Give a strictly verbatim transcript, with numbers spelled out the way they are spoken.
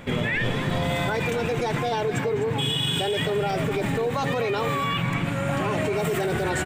ভাই তোমাদেরকে একটাই আরজ করবো, যেন তোমরা আজ থেকে তওবা করে নাও। হ্যাঁ ঠিক আছে, যেন তোমরা